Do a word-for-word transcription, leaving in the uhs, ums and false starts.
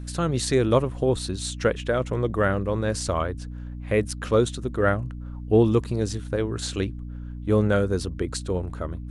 Next time you see a lot of horses stretched out on the ground on their sides, heads close to the ground, all looking as if they were asleep, you'll know there's a big storm coming.